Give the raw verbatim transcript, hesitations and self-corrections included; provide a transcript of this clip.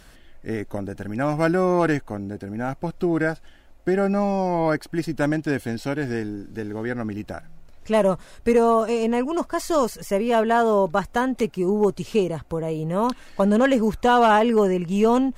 eh, con determinados valores, con determinadas posturas, pero no explícitamente defensores del, del gobierno militar. Claro, pero en algunos casos se había hablado bastante que hubo tijeras por ahí, ¿no? Cuando no les gustaba algo del guión,